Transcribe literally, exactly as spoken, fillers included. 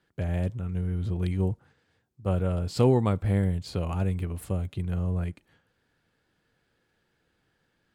bad and I knew it was illegal. But uh, so were my parents, so I didn't give a fuck, you know, like